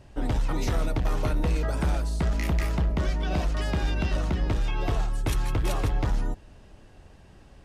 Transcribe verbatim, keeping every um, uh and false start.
I'm trying to buy my neighbor house.